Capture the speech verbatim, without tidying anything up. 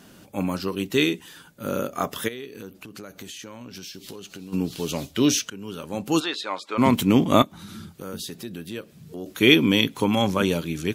en majorité. Euh, après, euh, toute la question, je suppose que nous nous posons tous, que nous avons posé séance tenante, nous, hein, euh, c'était de dire, ok, mais comment on va y arriver?